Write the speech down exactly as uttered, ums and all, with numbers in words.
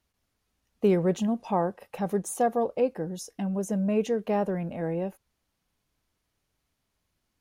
The original park covered several acres and was a major gathering area.